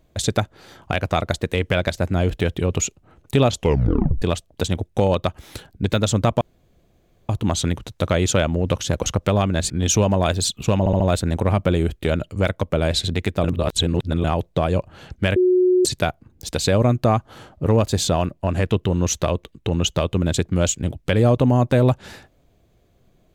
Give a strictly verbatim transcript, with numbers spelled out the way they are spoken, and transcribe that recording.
sitä aika tarkasti, että ei pelkästään, että nämä yhtiöt joutuisi tilastoitaisiin niin koota. Nyt tässä on tapahtumassa niin totta kai isoja muutoksia, koska pelaaminen niin suomalaisen niin rahapeliyhtiön verkkopeleissä se digitaalinen auttaa jo merkittävästi sitä, sitä seurantaa. Ruotsissa on, on hetutunnustautuminen sit myös niin peliautomaateilla.